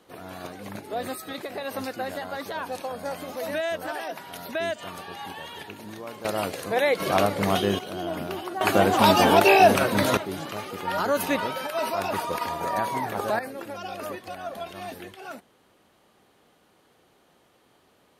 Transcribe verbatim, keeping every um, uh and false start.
Dois explica que era essa metade já tá já. Svet. তারা তোমাদের preparation আরো speed target করতে হবে এখন হাজার